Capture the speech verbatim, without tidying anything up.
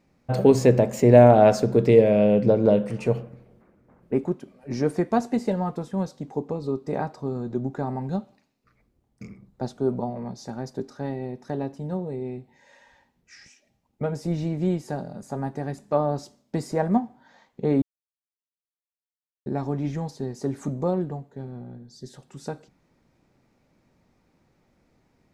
trop cet accès-là à ce côté euh, de, la, de la culture. Écoute, je fais pas spécialement attention à ce qu'ils proposent au théâtre de Bucaramanga, parce que bon, ça reste très, très latino et je- même si j'y vis, ça, ça m'intéresse pas spécialement. Et la religion, c'est c'est le football, donc euh, c'est surtout ça qui